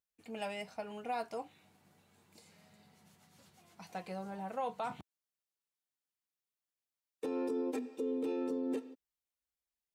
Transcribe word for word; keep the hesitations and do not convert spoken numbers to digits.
que me la voy a dejar un rato hasta que doble la ropa.